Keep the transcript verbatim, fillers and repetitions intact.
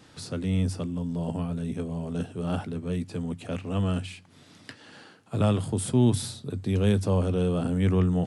سلیم صلی الله علیه و آله و اهل بیت مکرمش، علل خصوص صدیقه طاهره و امیرالمؤمنین